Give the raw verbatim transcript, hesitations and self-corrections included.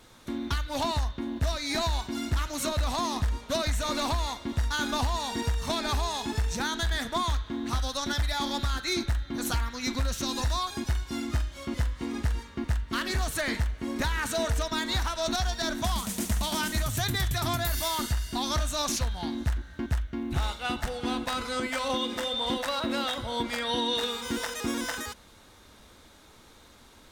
عموها، دایی‌ها، عموزاده‌ها، دایی‌زاده‌ها، عمه‌ها، خاله‌ها، جمع مهمان، هوادار نمیره آقا مهدی، پسرمون یه گل شادمان. امیر حسین ده هزار تومانی هوادار درفان، آقا امیر حسین افتخار عرفان، آقا رضا شما. تقفوقم بر یادم آورده همیان